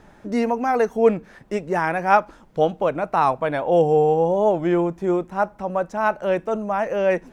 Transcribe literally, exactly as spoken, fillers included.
ดีมากๆเลยคุณอีกอย่างนะครับผมเปิดหน้าต่างออกไปเนี่ยโอ้โหวิวทิวทัศน์ธรรมชาติเอ่ยต้นไม้เอ่ย